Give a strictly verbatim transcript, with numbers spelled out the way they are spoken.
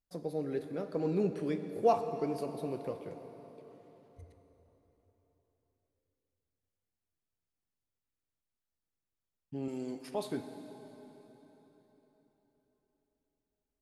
cent pour cent de l'être humain, comment nous on pourrait croire qu'on connaît cent pour cent de notre corps, tu vois. Hmm, je pense que